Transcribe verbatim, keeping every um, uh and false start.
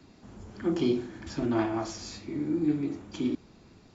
Okay, so now I ask you, okay.